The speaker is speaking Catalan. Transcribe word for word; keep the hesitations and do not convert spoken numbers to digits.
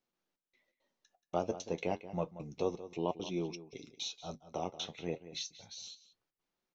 Va destacar com a pintor de flors i ocells amb tocs realistes.